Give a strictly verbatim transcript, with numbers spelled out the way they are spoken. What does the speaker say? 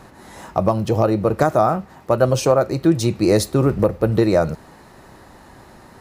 Abang Johari berkata, pada mesyuarat itu G P S turut berpendirian.